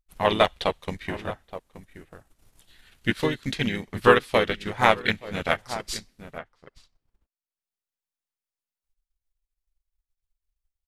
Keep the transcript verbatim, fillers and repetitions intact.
our laptop computer. Laptop computer. Before you continue, verify that you have internet access.